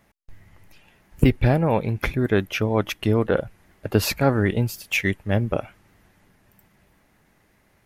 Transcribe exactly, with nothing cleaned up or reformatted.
The panel included George Gilder, a Discovery Institute member.